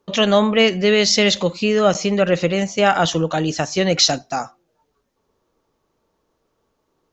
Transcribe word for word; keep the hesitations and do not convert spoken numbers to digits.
Otro nombre debe ser escogido haciendo referencia a su localización exacta.